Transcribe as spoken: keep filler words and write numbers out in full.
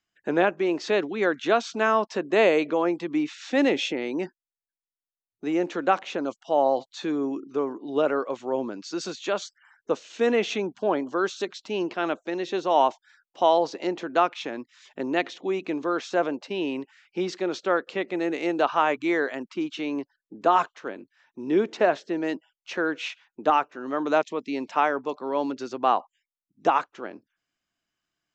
And that being said, we are just now today going to be finishing the introduction of Paul to the letter of Romans. This is just the finishing point. Verse sixteen kind of finishes off Paul's introduction. And next week in verse seventeen, he's going to start kicking it into high gear and teaching doctrine. New Testament church doctrine. Remember, that's what the entire book of Romans is about. Doctrine.